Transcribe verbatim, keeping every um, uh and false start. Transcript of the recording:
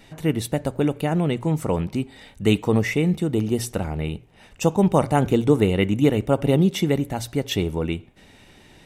rispetto a quello che hanno nei confronti dei conoscenti o degli estranei. Ciò comporta anche il dovere di dire ai propri amici verità spiacevoli.